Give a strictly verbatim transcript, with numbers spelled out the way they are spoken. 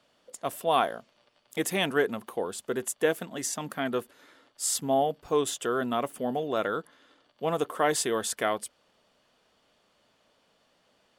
a flyer. It's handwritten, of course, but it's definitely some kind of small poster and not a formal letter. One of the Chrysaor scouts